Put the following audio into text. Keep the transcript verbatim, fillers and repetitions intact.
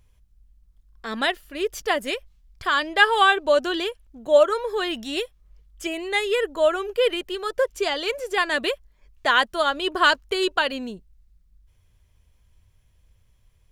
আমার ফ্রিজটা যে ঠাণ্ডা হওয়ার বদলে গরম হয়ে গিয়ে চেন্নাইয়ের গরমকে রীতিমতো চ্যালেঞ্জ জানাবে তা তো আমি ভাবতেই পারিনি!